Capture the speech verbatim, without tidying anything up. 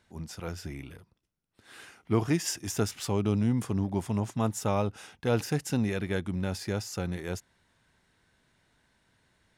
unserer Seele. Loris ist das Pseudonym von Hugo von Hofmannsthal, der als sechzehnjähriger Gymnasiast seine erste